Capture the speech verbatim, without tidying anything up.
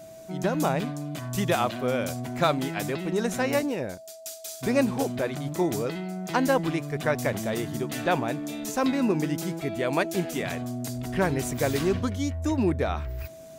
Idaman? Tidak apa, kami ada penyelesaiannya. Dengan Hope dari EcoWorld, anda boleh kekalkan gaya hidup idaman sambil memiliki kediaman impian. Kerana segalanya begitu mudah.